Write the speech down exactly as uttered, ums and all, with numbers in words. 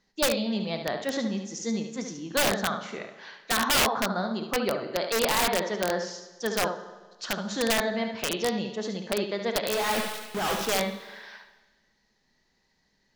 电影里面的，就是你只是你自己一个人上去，然后可能你会有一个 A I 的这个这种程式在那边陪着你，就是你可以跟这个 A I 聊天。